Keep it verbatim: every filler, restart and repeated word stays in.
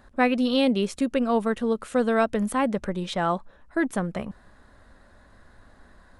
Raggedy Andy, stooping over to look further up inside the pretty shell, heard something.